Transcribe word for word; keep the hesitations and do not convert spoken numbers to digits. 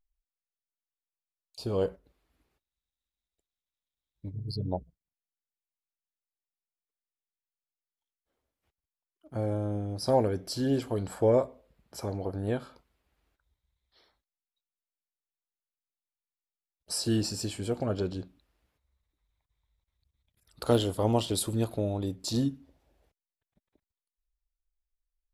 C'est vrai. Musulman. Euh, ça, on l'avait dit, je crois, une fois. Ça va me revenir. Si, si, si, je suis sûr qu'on l'a déjà dit. En tout cas, j'ai vraiment j'ai le souvenir qu'on l'ait dit.